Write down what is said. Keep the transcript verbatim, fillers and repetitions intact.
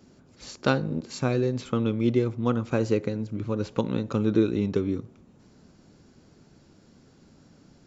stunned silence from the media for more than five seconds before the spokesman concluded the interview